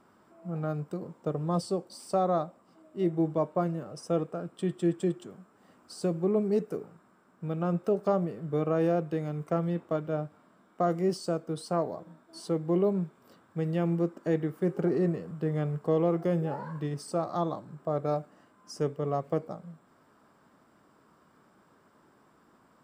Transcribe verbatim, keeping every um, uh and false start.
menantu, termasuk Sarah, ibu bapanya, serta cucu-cucu. Sebelum itu, menantu kami beraya dengan kami pada pagi satu Syawal, sebelum menyambut Idul Fitri ini dengan keluarganya di Shah Alam pada sebelah petang.